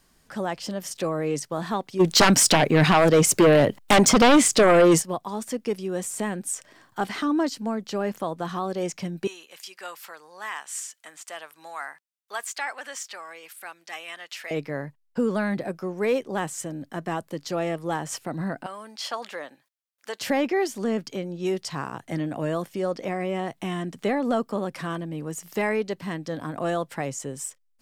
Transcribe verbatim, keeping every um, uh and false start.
collection of stories will help you jumpstart your holiday spirit. And today's stories will also give you a sense of how much more joyful the holidays can be if you go for less instead of more. Let's start with a story from Diana Traeger, who learned a great lesson about the joy of less from her own children. The Traegers lived in Utah in an oil field area, and their local economy was very dependent on oil prices.